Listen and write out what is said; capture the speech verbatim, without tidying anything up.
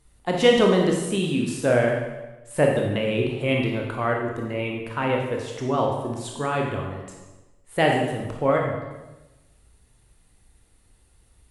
"A gentleman to see you, sir," said the maid, handing a card with the name Caiaphas Dwelf inscribed on it. "Says it's important."